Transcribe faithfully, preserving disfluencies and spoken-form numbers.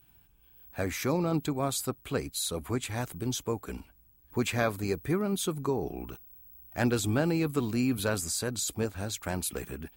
has shown unto us the plates of which hath been spoken, which have the appearance of gold, and as many of the leaves as the said smith has translated,